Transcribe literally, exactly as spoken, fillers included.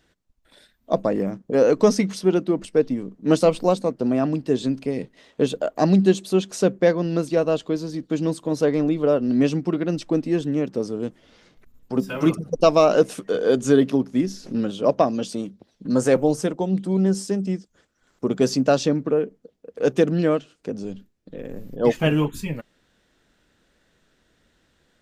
Opa, yeah. Eu consigo perceber a tua perspectiva, mas sabes que lá está, também há muita gente que é. as- Há muitas pessoas que se apegam demasiado às coisas e depois não se conseguem livrar, mesmo por grandes quantias de dinheiro, estás a ver? Por, Isso é por isso verdade. eu estava a, def- a dizer aquilo que disse, mas opa, mas sim. Mas é bom ser como tu nesse sentido, porque assim estás sempre a, a ter melhor, quer dizer, é, é E o que. espero eu que sim, não é?